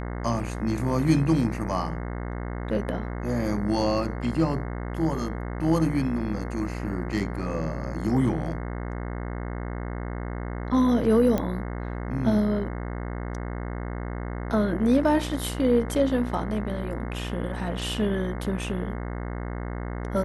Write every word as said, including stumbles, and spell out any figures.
啊，你说运动是吧？对的。对，我比较做的多的运动呢，就是这个游泳。哦，游泳，嗯。呃，呃，你一般是去健身房那边的泳池，还是就是